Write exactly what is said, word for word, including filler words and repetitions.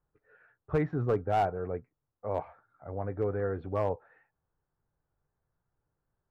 places like that are like, oh, I want to go there as well.